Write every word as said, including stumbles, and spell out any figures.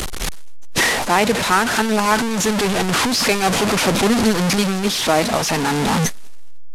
Beide Parkanlagen sind durch eine Fußgängerbrücke verbunden und liegen nicht weit auseinander.